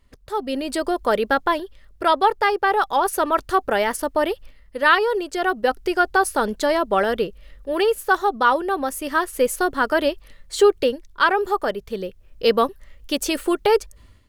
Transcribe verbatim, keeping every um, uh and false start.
ଅର୍ଥ ବିନିଯୋଗ କରିବା ପାଇଁ ପ୍ରବର୍ତ୍ତାଇବାର ଅସମର୍ଥ ପ୍ରୟାସ ପରେ ରାୟ ନିଜର ବ୍ୟକ୍ତିଗତ ସଞ୍ଚୟ ବଳରେ ଉଣେଇଶଶହ ବାଉନ ମସିହା ଶେଷ ଭାଗରେ ସୁଟିଂ ଆରମ୍ଭ କରିଥିଲେ ଏବଂ କିଛି ଫୁଟେଜ୍